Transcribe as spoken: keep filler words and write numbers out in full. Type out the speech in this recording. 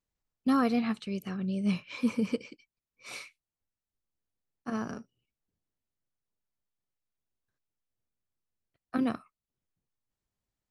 No, I didn't have to read that one either. Uh, oh no.